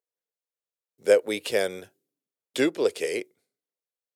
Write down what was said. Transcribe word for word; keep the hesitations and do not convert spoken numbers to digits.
that we can duplicate